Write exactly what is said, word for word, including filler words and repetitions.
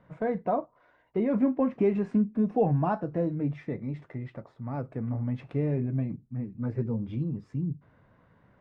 café e tal. E aí eu vi um pão de queijo assim, com um formato até meio diferente do que a gente tá acostumado, que normalmente aqui é ele é meio, meio mais redondinho, assim.